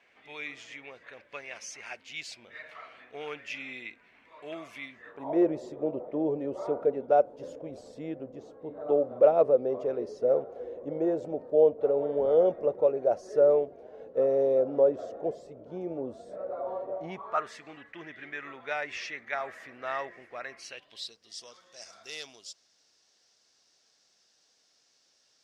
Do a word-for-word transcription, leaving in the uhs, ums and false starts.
Depois de uma campanha acirradíssima, onde houve primeiro e segundo turno e o seu candidato desconhecido disputou bravamente a eleição, e mesmo contra uma ampla coligação, é, nós conseguimos ir para o segundo turno em primeiro lugar e chegar ao final com quarenta e sete por cento dos votos. Perdemos